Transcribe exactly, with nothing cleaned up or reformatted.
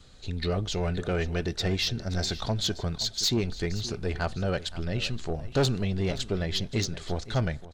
taking drugs or undergoing meditation, and as a consequence seeing things that they have no explanation for, doesn't mean the explanation isn't forthcoming.